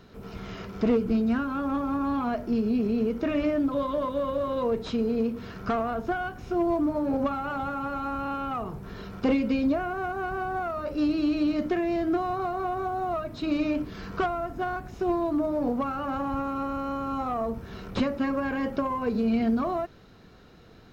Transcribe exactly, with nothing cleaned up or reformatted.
Три дня і три ночі козак сумував, три дня і три ночі козак сумував, четвертої ночі